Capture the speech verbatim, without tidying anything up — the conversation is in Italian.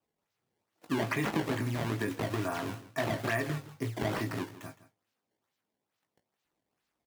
La cresta terminale del tabularo era breve e quasi dritta.